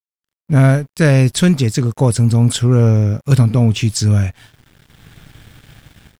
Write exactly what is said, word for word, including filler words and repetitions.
那在春节这个过程中，除了儿童动物区之外，